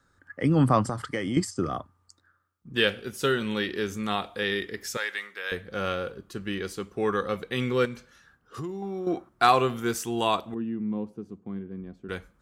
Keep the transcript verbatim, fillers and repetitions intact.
England fans have to get used to that. Yeah, it certainly is not a exciting day uh, to be a supporter of England. Who out of this lot were you most disappointed in yesterday?